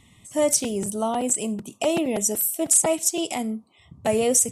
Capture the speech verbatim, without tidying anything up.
Expertise lies in the areas of food safety and biosecurity.